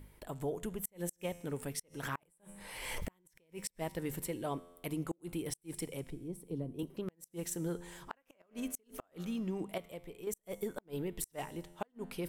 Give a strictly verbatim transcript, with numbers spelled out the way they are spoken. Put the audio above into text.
og hvor du betaler skat, når du for eksempel rejser. Der er en skatteekspert, der vil fortælle om, er det en god idé at stifte et A P S eller en enkeltmandsvirksomhed. Og der kan jeg jo lige tilføje lige nu, at A P S er eddermame besværligt. Hold nu kæft.